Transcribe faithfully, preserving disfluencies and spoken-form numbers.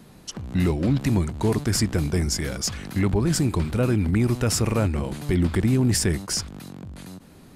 Lo último en cortes y tendencias lo podés encontrar en Mirta Serrano, Peluquería Unisex.